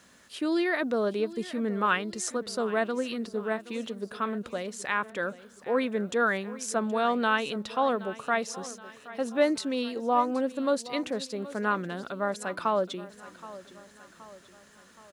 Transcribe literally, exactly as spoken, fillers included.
Peculiar ability of the human mind to slip so readily into the refuge of the commonplace after, or even during, some well-nigh intolerable crisis, has been to me long one of the most interesting phenomena of our psychology.